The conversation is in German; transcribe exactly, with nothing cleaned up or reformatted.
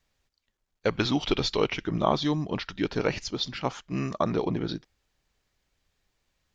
Er besuchte das Deutsche Gymnasium und studierte Rechtswissenschaften an der Universität.